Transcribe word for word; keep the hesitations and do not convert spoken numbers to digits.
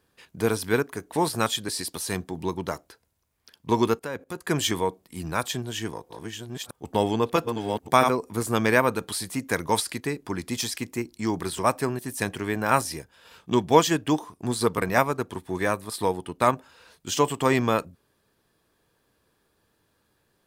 да разберат какво значи да си спасен по благодат. Благодата е път към живот и начин на живот. Отново на път, Павел възнамерява да посети търговските, политическите и образователните центрове на Азия, но Божия дух му забранява да проповядва Словото там, защото той има